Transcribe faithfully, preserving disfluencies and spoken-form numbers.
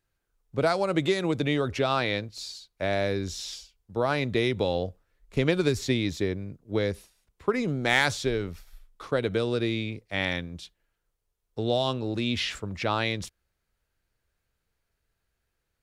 But I want to begin with the New York Giants, as Brian Daboll came into the season with pretty massive credibility and a long leash from Giants